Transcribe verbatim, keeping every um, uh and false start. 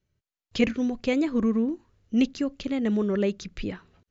Kĩrurumo kĩa Nyahururu nĩkĩo kĩnene mũno Laikipia.